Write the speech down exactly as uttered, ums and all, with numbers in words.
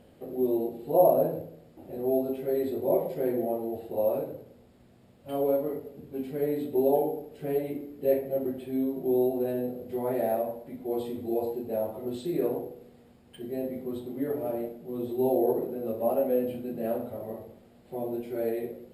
will flood, and all the trays above tray one will flood. However, the trays below tray deck number two will then dry out because you've lost the downcomer seal. Again, because the weir height was lower than the bottom edge of the downcomer from the tray